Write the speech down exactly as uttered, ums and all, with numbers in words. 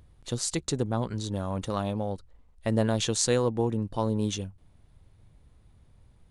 shall stick to the mountains now until I am old, and then I shall sail a boat in Polynesia.